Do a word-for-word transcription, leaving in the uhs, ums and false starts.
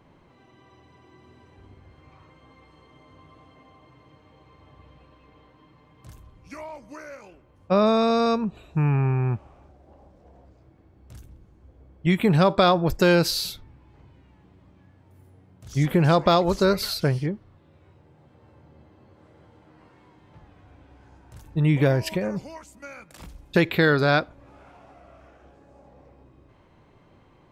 Your will. Um, hmm. You can help out with this. You can help out with this. Thank you. And you guys can take care of that.